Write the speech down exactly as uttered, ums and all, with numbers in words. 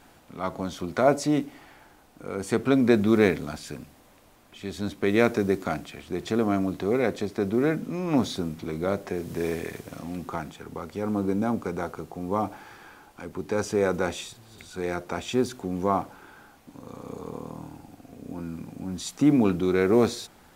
la consultații se plâng de dureri la sân și sunt speriate de cancer. Și de cele mai multe ori aceste dureri nu sunt legate de un cancer. Ba chiar mă gândeam că dacă cumva ai putea să-i adași, să-i atașezi cumva uh, un, un stimul dureros